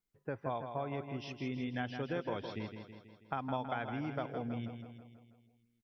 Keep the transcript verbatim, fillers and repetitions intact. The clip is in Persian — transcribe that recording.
اتفاقهای پیشبینی نشده باشید، اما قوی و امید